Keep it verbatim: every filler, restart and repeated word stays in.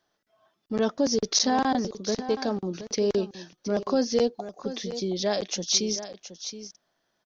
Murakoze cane ku gateka muduteye, murakoze kutugirira ico cizere.